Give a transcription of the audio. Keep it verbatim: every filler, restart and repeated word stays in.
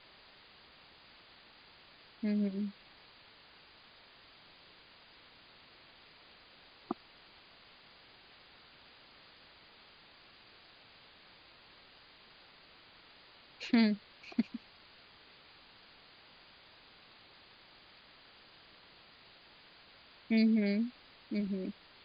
Uhum. Hum. Uhum. Uhum.